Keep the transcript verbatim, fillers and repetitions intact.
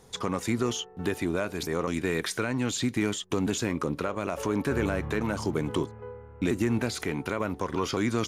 conocidos, de ciudades de oro y de extraños sitios donde se encontraba la fuente de la eterna juventud. Leyendas que entraban por los oídos